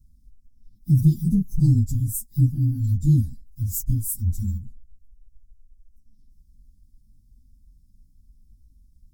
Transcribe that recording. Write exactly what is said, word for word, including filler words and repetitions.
of the other qualities of our idea of space and time.